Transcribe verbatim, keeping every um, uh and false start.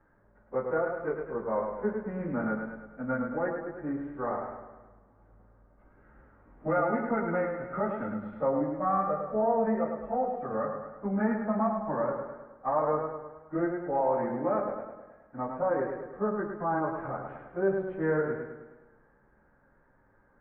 Let that sit for about fifteen minutes, and then wipe the piece dry. Well, we couldn't make the cushions, so we found a quality upholsterer who made some up for us out of good quality leather. And I'll tell you, it's the perfect final touch. This chair is